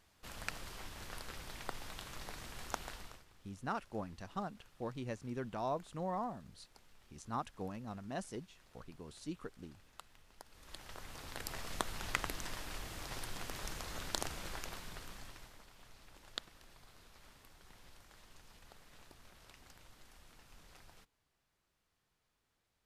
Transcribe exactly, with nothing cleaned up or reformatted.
He's not going to hunt, for he has neither dogs nor arms. He's not going on a message, for he goes secretly.